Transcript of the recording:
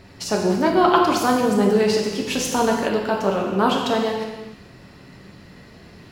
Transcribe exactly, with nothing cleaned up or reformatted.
wejścia głównego, a tuż za nim znajduje się taki przystanek edukator na życzenie.